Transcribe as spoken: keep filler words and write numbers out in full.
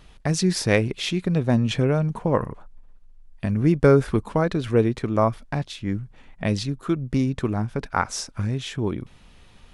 As you say, she can avenge her own quarrel. And we both were quite as ready to laugh at you as you could be to laugh at us, I assure you.